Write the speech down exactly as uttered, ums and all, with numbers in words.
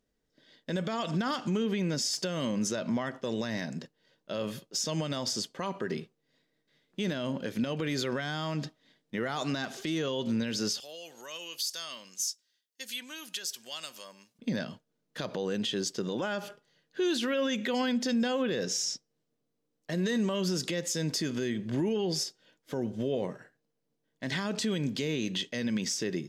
and about not moving the stones that mark the land of someone else's property. You know, if nobody's around, you're out in that field and there's this whole row of stones. If you move just one of them, you know, a couple inches to the left, who's really going to notice? And then Moses gets into the rules for war and how to engage enemy cities.